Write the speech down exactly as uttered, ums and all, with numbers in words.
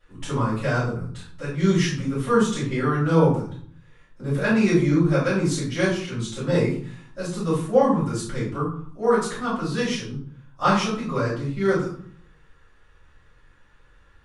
to my cabinet, that you should be the first to hear and know of it. And if any of you have any suggestions to make as to the form of this paper or its composition, I shall be glad to hear them.